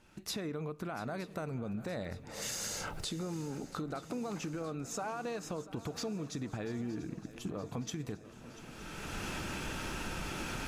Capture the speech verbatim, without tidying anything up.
해체 이런 것들을 안 하겠다는 건데 지금 그 낙동강 주변 쌀에서 또 독성 물질이 발 검출이 됐.